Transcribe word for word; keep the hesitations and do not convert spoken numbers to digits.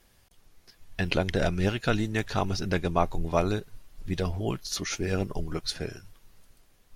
Entlang der Amerika-Linie kam es in der Gemarkung Walle wiederholt zu schweren Unglücksfällen.